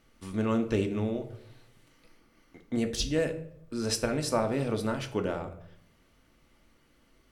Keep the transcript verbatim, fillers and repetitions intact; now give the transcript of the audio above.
v minulém týdnu. Mně přijde ze strany Slávie hrozná škoda,